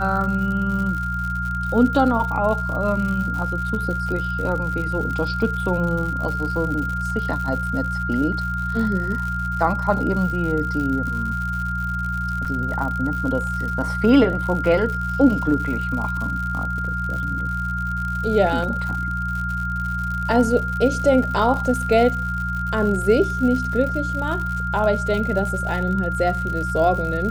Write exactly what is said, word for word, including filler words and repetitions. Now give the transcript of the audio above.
Ähm, und dann auch, auch ähm, also zusätzlich irgendwie so Unterstützung, also so ein Sicherheitsnetz fehlt. Mhm. Dann kann eben die, die, die wie nennt man das, das Fehlen von Geld unglücklich machen. Also das wäre das ja. Also ich denke auch, dass Geld an sich nicht glücklich macht, aber ich denke, dass es einem halt sehr viele Sorgen nimmt.